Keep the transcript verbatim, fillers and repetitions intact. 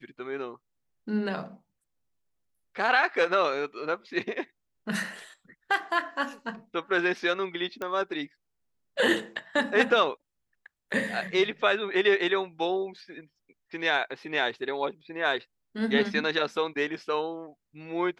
Chifre também não. Não. Caraca, não, eu, não é possível. Tô presenciando um glitch na Matrix. Então, ele faz um, ele, ele é um bom cinea- cineasta, ele é um ótimo cineasta. E as Uhum. cenas de ação dele são muito